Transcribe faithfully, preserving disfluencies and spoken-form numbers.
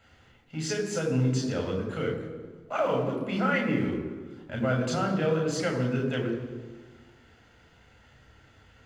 He said suddenly to Della the cook, "Oh, look behind you!" And by the time Della discovered that there was